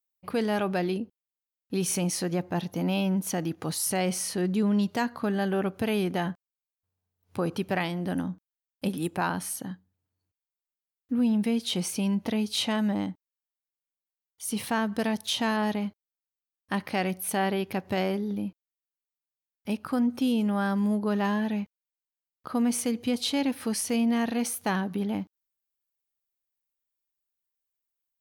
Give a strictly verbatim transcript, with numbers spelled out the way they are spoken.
quella roba lì, il senso di appartenenza, di possesso, di unità con la loro preda. Poi ti prendono e gli passa. Lui invece si intreccia a me, si fa abbracciare, accarezzare i capelli e continua a mugolare come se il piacere fosse inarrestabile.